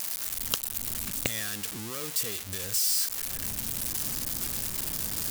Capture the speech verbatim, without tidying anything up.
and rotate this